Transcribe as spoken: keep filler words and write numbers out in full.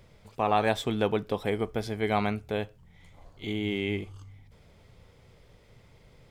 para el área sur de Puerto Rico específicamente. Y